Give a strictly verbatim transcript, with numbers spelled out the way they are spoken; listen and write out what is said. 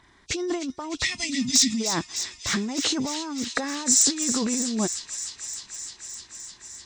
फिनरेम्पाव थाबायनो गोसो गैया थांनाय खेबाव आं गाज्रि गोग्लैदोंमोन